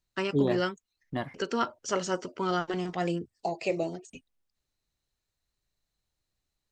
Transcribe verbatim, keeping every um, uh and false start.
Kayak aku Iya, bilang, benar. itu tuh salah satu pengalaman yang paling oke banget sih.